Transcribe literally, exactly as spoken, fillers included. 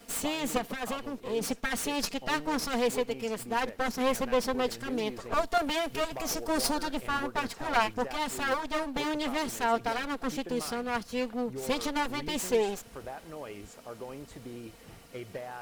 precisa fazer com que esse paciente que está com a sua receita aqui na cidade possa receber seu medicamento. Ou também aquele que se consulta de forma particular, porque a saúde é um bem universal, está lá na Constituição, no artigo cento e noventa e seis.